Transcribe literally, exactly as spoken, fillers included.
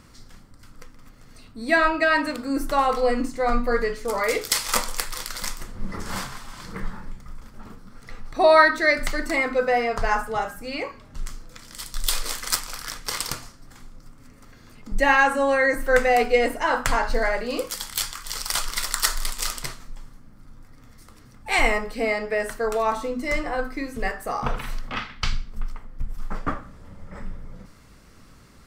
Young Guns of Gustav Lindstrom for Detroit. Portraits for Tampa Bay of Vasilevsky. Dazzlers for Vegas of Pacioretty. And Canvas for Washington of Kuznetsov.